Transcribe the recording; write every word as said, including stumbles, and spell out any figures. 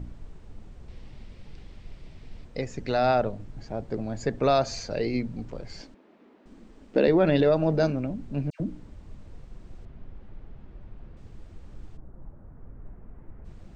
Ese, claro, exacto, como ese plus ahí, pues. Pero ahí bueno, ahí le vamos dando, ¿no? Ujú.